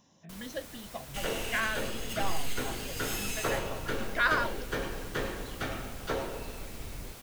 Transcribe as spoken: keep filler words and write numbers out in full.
ไม่ใช่ปีสองพันเก้าดอก